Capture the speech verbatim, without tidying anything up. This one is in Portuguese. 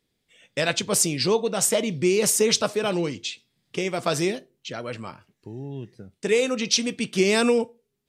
Era tipo assim, jogo da Série B, sexta-feira à noite. Quem vai fazer? Thiago Asmar. Puta. Treino de time pequeno,